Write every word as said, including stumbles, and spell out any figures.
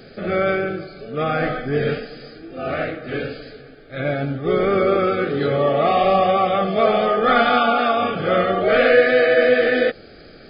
Like this, like this, and put your arm around her waist.